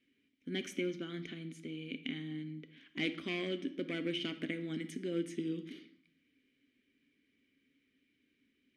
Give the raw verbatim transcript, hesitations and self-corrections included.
The next day was Valentine's Day, and I called the barbershop that I wanted to go to.